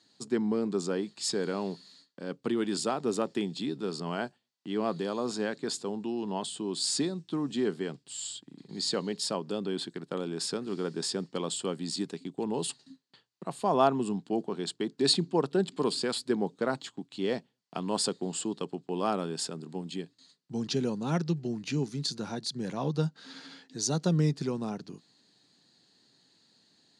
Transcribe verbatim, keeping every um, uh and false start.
as demandas aí que serão é, priorizadas, atendidas, não é? E uma delas é a questão do nosso centro de eventos. Inicialmente saudando aí o secretário Alessandro, agradecendo pela sua visita aqui conosco, para falarmos um pouco a respeito desse importante processo democrático que é a nossa consulta popular. Alessandro, bom dia. Bom dia, Leonardo. Bom dia, ouvintes da Rádio Esmeralda. Exatamente, Leonardo.